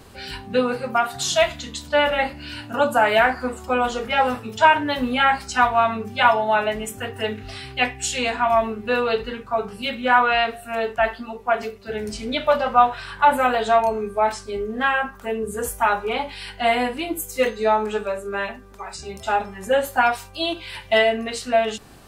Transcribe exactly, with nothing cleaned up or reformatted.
Były chyba w trzech czy czterech rodzajach, w kolorze białym i czarnym. Ja chciałam białą, ale niestety jak przyjechałam, były tylko dwie białe w takim układzie, który mi się nie podobał, a zależało mi właśnie na tym zestawie, więc stwierdziłam, że wezmę właśnie czarny zestaw i myślę, że